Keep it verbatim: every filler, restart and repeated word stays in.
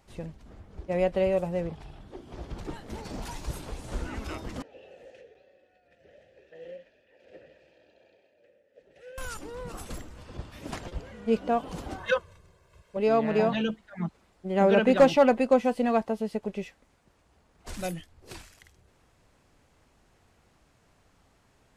Y había traído las débiles. Listo. Murió, murió. Ya lo picamos. Lo, lo pico yo, lo pico yo si no gastas ese cuchillo. Dale.